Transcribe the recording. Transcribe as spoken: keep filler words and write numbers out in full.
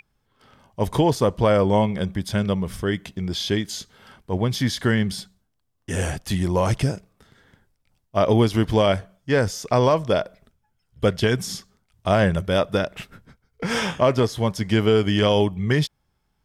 Of course I play along and pretend I'm a freak in the sheets, but when she screams, "Yeah, do you like it?" I always reply, "Yes, I love that. But gents, I ain't about that." I just want to give her the old mish